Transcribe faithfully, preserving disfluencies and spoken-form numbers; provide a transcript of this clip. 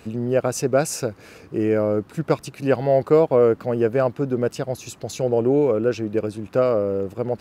lumière assez basse et euh, plus particulièrement encore euh, quand il y avait un peu de matière en suspension dans l'eau. Là, j'ai eu des résultats euh, vraiment